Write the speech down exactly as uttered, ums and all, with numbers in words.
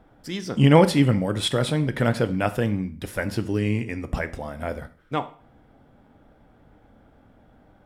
season. You know what's even more distressing? The Canucks have nothing defensively in the pipeline either. No.